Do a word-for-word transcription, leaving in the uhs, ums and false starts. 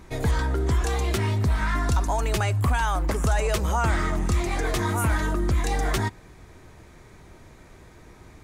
I'm owning my crown, cause I am her.